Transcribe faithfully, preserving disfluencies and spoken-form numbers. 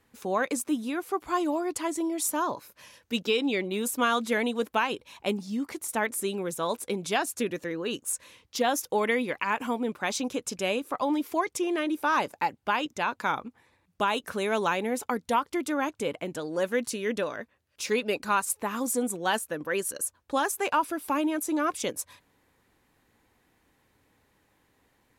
twenty-four is the year for prioritizing yourself. Begin your new smile journey with Byte, and you could start seeing results in just two to three weeks. Just order your at-home impression kit today for only fourteen ninety-five at byte dot com. Byte Clear aligners are doctor-directed and delivered to your door. Treatment costs thousands less than braces. Plus, they offer financing options.